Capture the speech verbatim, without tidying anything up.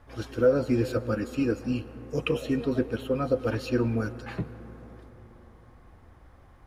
secuestradas y desaparecidas y otros cientos de personas aparecieron muertas.